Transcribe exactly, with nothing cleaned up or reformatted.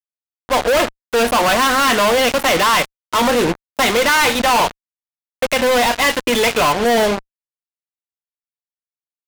บอกโอ๊ยเกินสองร้อยห้าห้าน้องยังไงก็ใส่ได้เอามาถึงใส่ไม่ได้อีดอกไอ้กระเทยแอปแอดสกินเล็กหรองง